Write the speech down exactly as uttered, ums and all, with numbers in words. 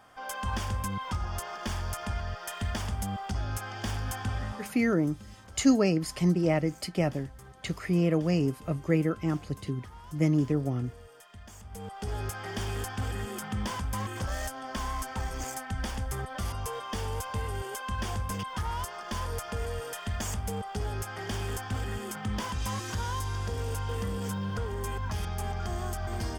For fearing, two waves can be added together to create a wave of greater amplitude than either one.